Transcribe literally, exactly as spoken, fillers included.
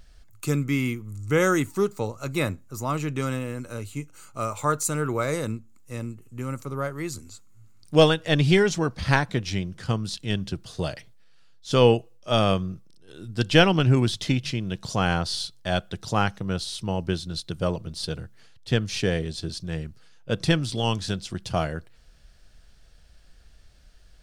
can be very fruitful, again, as long as you're doing it in a, a heart-centered way and, and doing it for the right reasons. Well, and, and here's where packaging comes into play. So um, the gentleman who was teaching the class at the Clackamas Small Business Development Center, Tim Shea is his name. Uh, Tim's long since retired.